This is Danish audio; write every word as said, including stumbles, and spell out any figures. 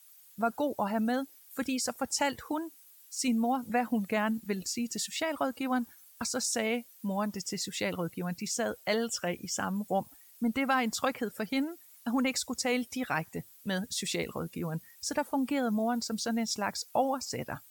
var god at have med, fordi så fortalte hun sin mor, hvad hun gerne ville sige til socialrådgiveren, og så sagde moren det til socialrådgiveren. De sad alle tre i samme rum, men det var en tryghed for hende, at hun ikke skulle tale direkte med socialrådgiveren. Så der fungerede moren som sådan en slags oversætter.